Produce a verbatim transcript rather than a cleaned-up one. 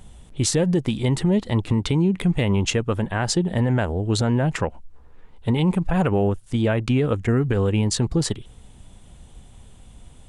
He said that the intimate and continued companionship of an acid and a metal was unnatural, and incompatible with the idea of durability and simplicity.